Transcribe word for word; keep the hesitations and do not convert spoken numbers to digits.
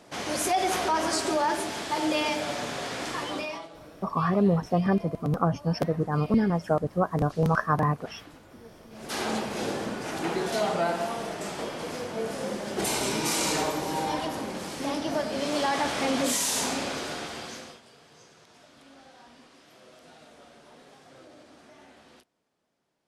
با خواهر محسن هم تلفنی آشنا شده بودم و اونم از رابطه و علاقه ما خبر داشت. Thank you for giving a lot of help.